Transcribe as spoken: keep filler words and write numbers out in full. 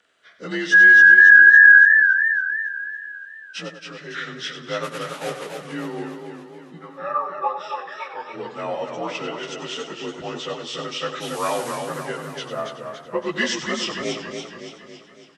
And these transformations that have been helping you, no matter what struggle with. Now, of course, it specifically points out the center sexual morality. We're going to get into that. But these principles